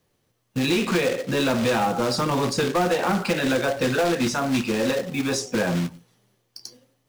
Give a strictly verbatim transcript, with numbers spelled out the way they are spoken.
Le reliquie della beata sono conservate anche nella cattedrale di San Michele di Veszprém.